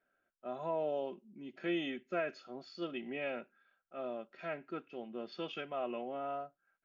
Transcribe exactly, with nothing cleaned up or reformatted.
然后你可以在城市里面，呃，看各种的车水马龙啊，